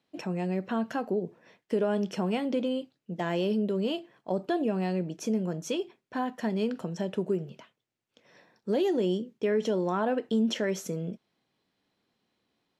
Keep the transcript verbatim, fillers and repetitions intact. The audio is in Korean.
경향을 파악하고 그러한 경향들이 나의 행동에 어떤 영향을 미치는 건지 파악하는 검사 도구입니다. Lately, there's a lot of interest in